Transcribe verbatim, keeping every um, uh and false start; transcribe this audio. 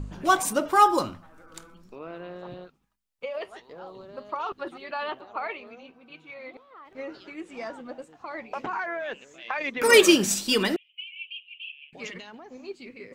What's the problem? What up? It was, Yo, the problem is you're not at the party. We need we need your your enthusiasm at this party. Papyrus! How you doing? Greetings, human! Here. We need you here.